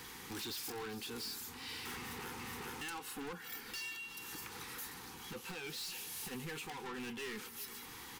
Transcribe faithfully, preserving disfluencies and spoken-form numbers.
which is four inches. Now for the post, and here's what we're going to do.